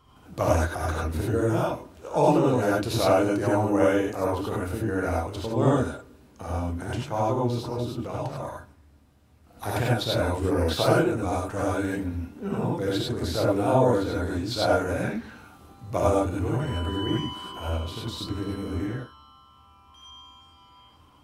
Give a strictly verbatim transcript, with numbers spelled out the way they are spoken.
But I, I couldn't figure it out. Ultimately, I decided that the only way I was going to figure it out was to learn it. Um, and Chicago was as close as Bell Tower. I can't say I was really excited about driving, you know, basically seven hours every Saturday, but I've been doing it every week uh, since the beginning of the year.